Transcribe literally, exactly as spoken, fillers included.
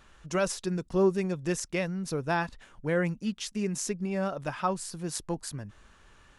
dressed in the clothing of this gens or that, wearing each the insignia of the house of his spokesman.